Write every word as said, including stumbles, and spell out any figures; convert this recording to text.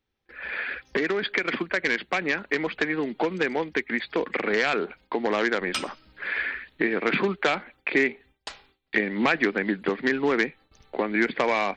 Pero es que resulta que en España hemos tenido un conde de Montecristo real, como la vida misma. Eh, resulta que en mayo de dos mil nueve, cuando yo estaba